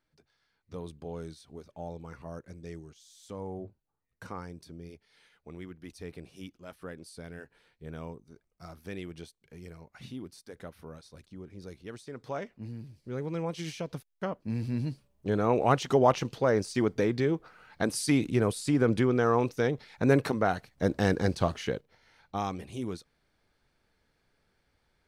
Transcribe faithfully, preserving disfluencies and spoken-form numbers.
those boys with all of my heart, and they were so kind to me when we would be taking heat left, right, and center. You know, uh, Vinny would just, you know, he would stick up for us. Like you would, he's like, you ever seen him play? Mm-hmm. You're like, well, then why don't you just shut the fuck up? Mm-hmm. You know, why don't you go watch them play and see what they do, and see, you know, see them doing their own thing, and then come back and and and talk shit. Um, and he was